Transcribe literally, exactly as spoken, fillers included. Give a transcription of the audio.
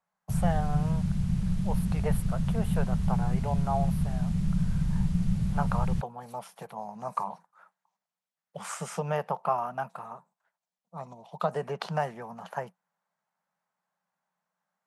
温泉お好きですか？九州だったらいろんな温泉なんかあると思いますけど、なんかおすすめとか、なんかあの他でできないような体